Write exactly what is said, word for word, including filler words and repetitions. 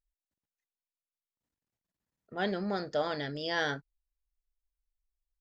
Bueno, un montón, amiga.